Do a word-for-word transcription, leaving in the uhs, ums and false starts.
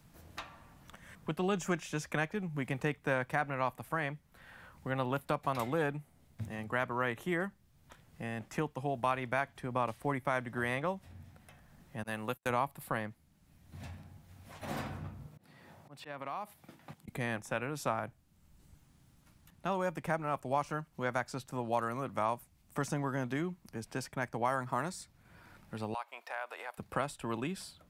With the lid switch disconnected, we can take the cabinet off the frame. We're going to lift up on the lid and grab it right here and tilt the whole body back to about a forty-five degree angle and then lift it off the frame. Once you have it off, you can set it aside. Now that we have the cabinet off the washer, we have access to the water inlet valve. First thing we're going to do is disconnect the wiring harness. There's a locking tab that you have to press to release.